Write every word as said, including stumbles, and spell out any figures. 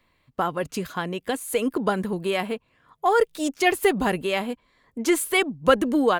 باورچی خانے کا سنک بند ہو گیا ہے اور کیچڑ سے بھر گیا ہے جس سے بدبو آتی ہے۔